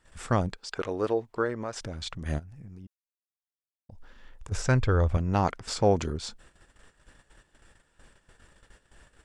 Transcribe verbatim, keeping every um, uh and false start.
In front stood a little gray-mustached man in the, the center of a knot of soldiers.